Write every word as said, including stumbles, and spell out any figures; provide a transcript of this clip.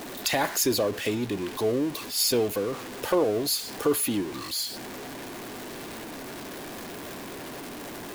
Taxes are paid in gold, silver, pearls, perfumes.